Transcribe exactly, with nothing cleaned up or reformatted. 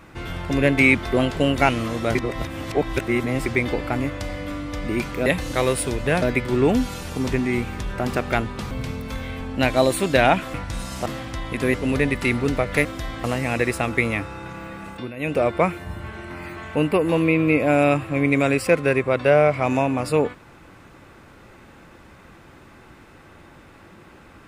kemudian dipelengkungkan oh ini si bengkokkannya diikat ya. Kalau sudah digulung kemudian ditancapkan. Nah kalau sudah itu kemudian ditimbun pakai tanah yang ada di sampingnya. Gunanya untuk apa? Untuk memini, uh, meminimalisir daripada hama masuk.